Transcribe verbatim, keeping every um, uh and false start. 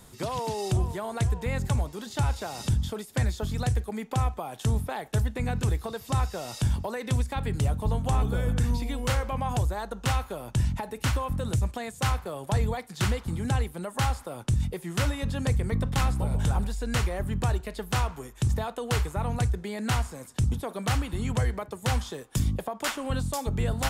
Go! You don't like the dance? Come on, do the cha-cha. Shorty Spanish, so she like to call me Papa. True fact, everything I do, they call it Flocka. All they do is copy me, I call them Walker. She get worried about my hoes, I had to block her. Had to kick off the list, I'm playing soccer. Why you acting Jamaican? You not even a roster. If you really a Jamaican, make the pasta. I'm just a nigga, everybody catch a vibe with. Stay out the way, cause I don't like to be in nonsense. You talking about me, then you worry about the wrong shit. If I put you in a song, it'd be a long